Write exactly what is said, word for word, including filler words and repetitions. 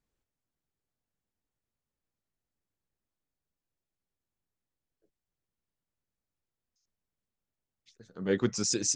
Bah écoute, c'est